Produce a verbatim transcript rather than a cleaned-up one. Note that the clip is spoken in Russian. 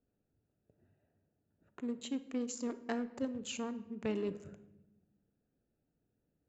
включи песню элтон джон белив